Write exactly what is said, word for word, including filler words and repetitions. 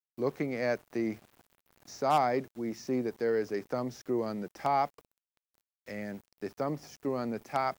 Looking at the side, we see that there is a thumb screw on the top, and the thumb screw on the top